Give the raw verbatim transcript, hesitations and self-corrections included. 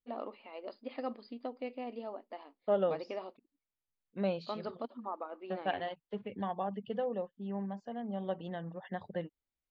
لا روحي عادي، اصل دي حاجه بسيطه وكده كده ليها وقتها. وبعد كده خلاص هت... ماشي خلاص. فنظبطها مع بعضينا اتفقنا يعني. نتفق مع بعض كده، ولو في يوم مثلا يلا بينا نروح ناخد